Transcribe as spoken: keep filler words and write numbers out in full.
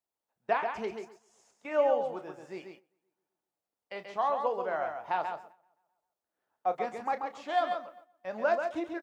That takes skills with a Z. And Charles Oliveira has it. Against Michael Chandler. And let's keep it